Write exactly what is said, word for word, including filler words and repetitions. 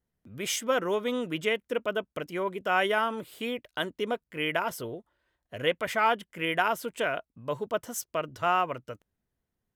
विश्वरोविङ्ग्विजेतृपदप्रतियोगितायां heat अन्तिमक्रीडासु repechage क्रीडासु च बहुपथस्पर्धा वर्तते